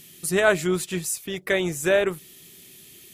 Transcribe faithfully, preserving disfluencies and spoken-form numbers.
Os reajustes ficam em zero